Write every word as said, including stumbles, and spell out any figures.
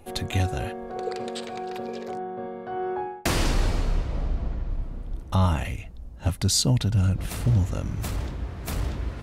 together. I have to sort it out for them.